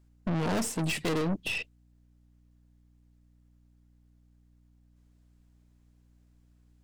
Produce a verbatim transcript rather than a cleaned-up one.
Nossa, diferente.